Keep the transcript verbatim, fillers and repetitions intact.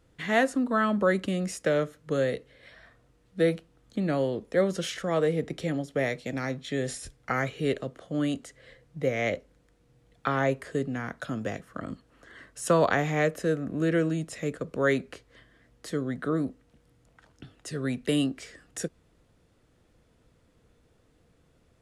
Had some groundbreaking stuff, but the you know, there was a straw that hit the camel's back, and I just, I hit a point that I could not come back from. So I had to literally take a break to regroup, to rethink, to